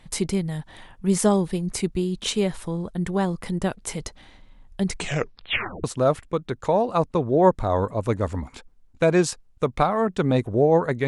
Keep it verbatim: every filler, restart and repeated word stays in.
to dinner, resolving to be cheerful and well conducted, and was left but to call out the war power of the government, that is, the power to make war against